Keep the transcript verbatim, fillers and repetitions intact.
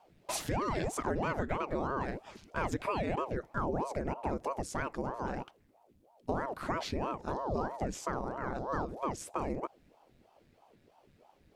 Feelings are never gonna go away. As a creative, you're always gonna go through the cycle of life. I'm crushing it. I love this song. I love this thing.